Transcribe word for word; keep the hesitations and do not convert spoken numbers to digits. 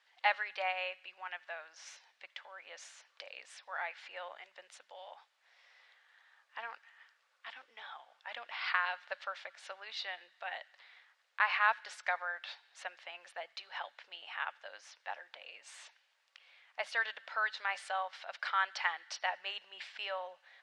every day be one of those victorious days where I feel invincible. I don't, I don't know. I don't have the perfect solution, but I have discovered some things that do help me have those better days. I started to purge myself of content that made me feel